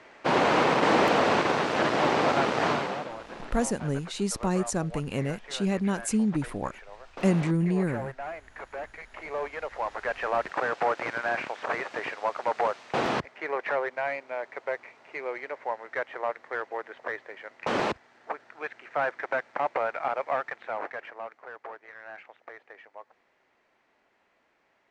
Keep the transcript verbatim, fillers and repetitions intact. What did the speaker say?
Presently, she spied something in it she had not seen before, and drew nearer. Quebec Kilo uniform. We got you allowed to clear aboard the International Space Station. Welcome aboard. Kilo Charlie nine, uh, Quebec Kilo uniform. We've got you allowed to clear aboard the space station. Whiskey five, Quebec Papa out of Arkansas. We've got you allowed to clear aboard the International Space Station. Welcome.